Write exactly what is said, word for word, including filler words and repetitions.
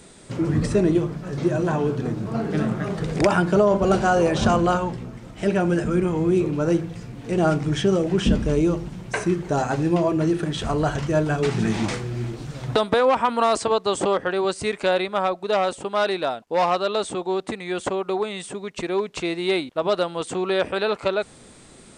وهكسنيو دي الله ودلين waxaan kala oo ballan qaadayaa insha Allah xilka madaxweynuhu uu ii maday in aan bulshada ugu shaqeeyo si daacadnimo oo nadiif insha Allah hadii Allah wadileyno dambe waxa munaasabada soo xiray wasiirka arrimaha gudaha Soomaaliland oo hadallo sugootin iyo soo dhaweyn isugu jira u jeediyay labada mas'uul ee xilalka